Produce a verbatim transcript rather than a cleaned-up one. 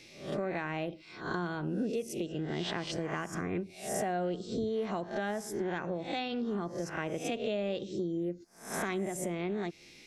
tour guide. Um, he did speak English, actually, that time. So he helped us through that whole thing. He helped us buy the ticket. He signed us in. Like,